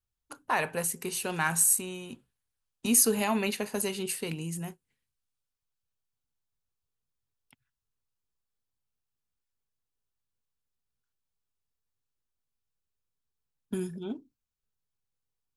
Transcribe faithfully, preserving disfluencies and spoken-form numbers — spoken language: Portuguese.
Para pra se questionar se isso realmente vai fazer a gente feliz, né? Uhum.